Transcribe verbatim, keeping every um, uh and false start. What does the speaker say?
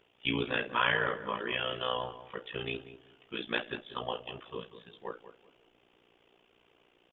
He was an admirer of Mariano Fortuny, whose methods somewhat influenced his work.